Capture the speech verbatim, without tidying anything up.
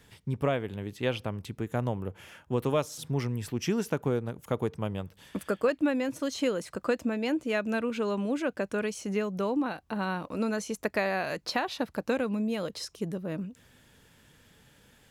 неправильно, ведь я же там типа экономлю. Вот у вас с мужем не случилось такое в какой-то момент? В какой-то момент случилось. В какой-то момент я обнаружила мужа, который сидел дома. А, ну, у нас есть такая чаша, в которую мы мелочь скидываем.